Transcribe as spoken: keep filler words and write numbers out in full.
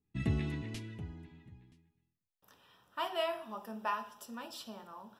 Hi there, welcome back to my channel.